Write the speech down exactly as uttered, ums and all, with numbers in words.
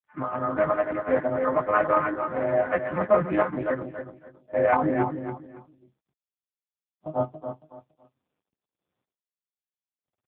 ما